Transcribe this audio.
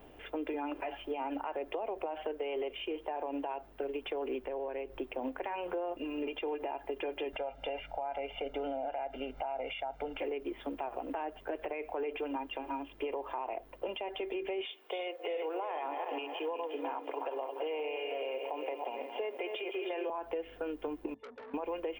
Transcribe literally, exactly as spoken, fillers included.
Sfântul Ioan Casian are doar o clasă de elevi și este arondat liceului teoretic Ion Creangă. Liceul de arte George Georgescu are sediul în reabilitare și atunci elevii sunt arondați către Colegiul Național Spiru Haret. În ceea ce privește derularea ultimea provelor de competențe, deciziile luate sunt în numărul de